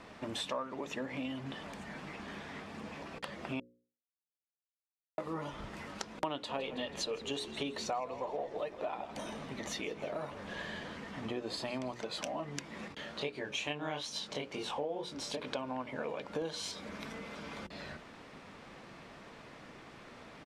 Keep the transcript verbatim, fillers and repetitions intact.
And started with your hand. I want to tighten it so it just peeks out of the hole like that. You can see it there. And do the same with this one. Take your chin rest, take these holes and stick it down on here like this.